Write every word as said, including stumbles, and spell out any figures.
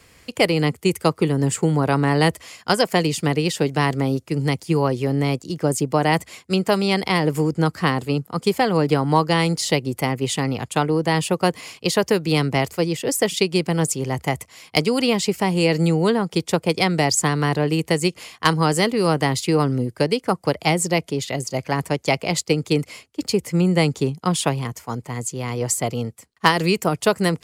Sikerének titka különös humora mellett az a felismerés, hogy bármelyikünknek jól jönne egy igazi barát, mint amilyen Elle Woodnak Harvey, aki feloldja a magányt, segít elviselni a csalódásokat és a többi embert, vagyis összességében az életet. Egy óriási fehér nyúl, aki csak egy ember számára létezik, ám ha az előadás jól működik, akkor ezrek és ezrek láthatják esténként, kicsit mindenki a saját fantáziája szerint. Harveyt a csaknem